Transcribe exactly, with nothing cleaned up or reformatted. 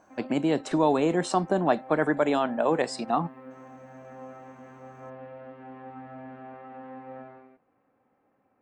Like maybe a two oh eight or something, like put everybody on notice, you know?